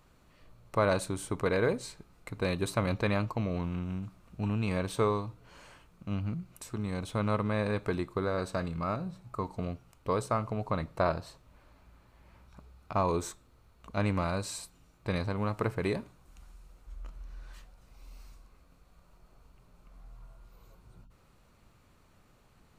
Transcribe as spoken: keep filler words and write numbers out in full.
para sus superhéroes, que ellos también tenían como un, un universo, uh-huh, su universo enorme de películas animadas, como, como todas estaban como conectadas. ¿A vos animadas tenías alguna preferida?